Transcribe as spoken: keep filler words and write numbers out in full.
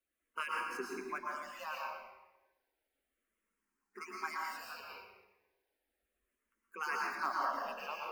อ่านหนังสือวันนี้ยังรู้ไหมกลายเป็นข่าวใหญ่แล้ว